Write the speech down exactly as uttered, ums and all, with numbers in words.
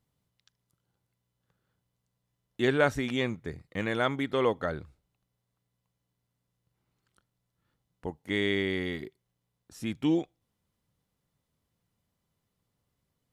Y es la siguiente, en el ámbito local. Porque si tú